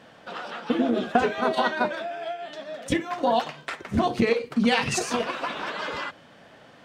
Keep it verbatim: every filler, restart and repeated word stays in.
Do you know what? Do you know what? Okay, yes.